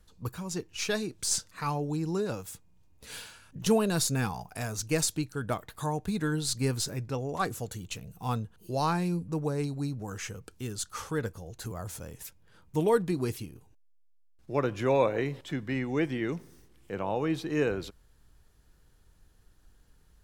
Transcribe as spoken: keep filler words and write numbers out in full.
because it shapes how we live. Join us now as guest speaker Doctor Carl Peters gives a delightful teaching on why the way we worship is critical to our faith. The Lord be with you. What a joy to be with you. It always is.